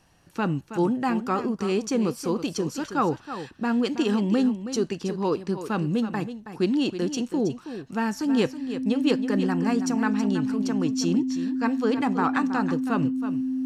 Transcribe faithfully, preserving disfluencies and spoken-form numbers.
phẩm vốn đang có ưu thế trên một số thị trường xuất khẩu, bà Nguyễn Thị Hồng Minh, Chủ tịch Hiệp hội Thực phẩm Minh Bạch, khuyến nghị tới Chính phủ và doanh nghiệp những việc cần làm ngay trong năm hai nghìn không trăm mười chín gắn với đảm bảo an toàn thực phẩm.